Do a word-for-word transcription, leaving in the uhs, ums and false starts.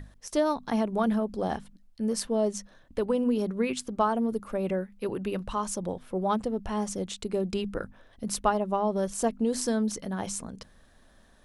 Still, I had one hope left, and this was that when we had reached the bottom of the crater, it would be impossible, for want of a passage, to go deeper, in spite of all the Saknussums in Iceland.